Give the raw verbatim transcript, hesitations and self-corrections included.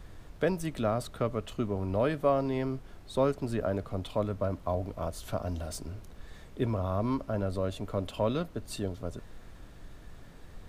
Wenn Sie Glaskörpertrübung neu wahrnehmen, sollten Sie eine Kontrolle beim Augenarzt veranlassen. Im Rahmen einer solchen Kontrolle bzw.